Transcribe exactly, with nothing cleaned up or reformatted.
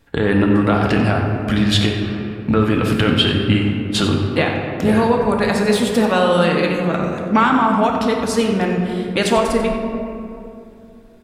øh, når nu der er den her politiske medvind og fordømmelse i tiden. Ja, jeg ja. håber på det. Altså, jeg synes, det har været, det har været et meget, meget hårdt klip at se, men jeg tror også, det er